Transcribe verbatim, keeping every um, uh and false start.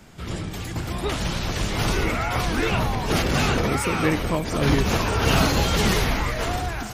There's so many cops out here.